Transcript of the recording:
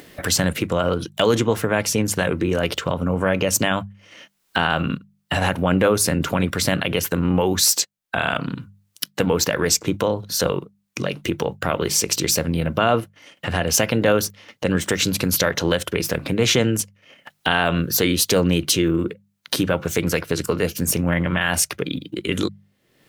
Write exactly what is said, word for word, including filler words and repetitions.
percent of people el- eligible for vaccines, so that would be like twelve and over, I guess now, um, have had one dose, and twenty percent, I guess the most, um, the most at-risk people, so like people probably sixty or seventy and above, have had a second dose. Then restrictions can start to lift based on conditions. Um, so you still need to keep up with things like physical distancing, wearing a mask, but it,